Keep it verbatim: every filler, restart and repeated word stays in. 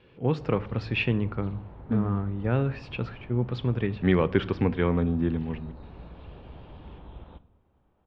Остров просвященника. А, я сейчас хочу его посмотреть. Мила, а ты что смотрела на неделе, может быть?